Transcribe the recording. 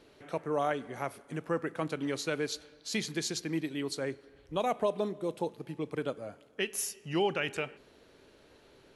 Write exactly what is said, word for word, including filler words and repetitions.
Copyright, you have inappropriate content in your service, cease and desist immediately, you'll say, not our problem, go talk to the people who put it up there. It's your data.